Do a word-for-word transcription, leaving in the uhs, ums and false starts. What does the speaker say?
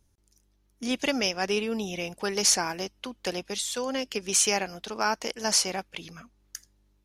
Gli premeva di riunire in quelle sale tutte le persone che vi si erano trovate la sera prima.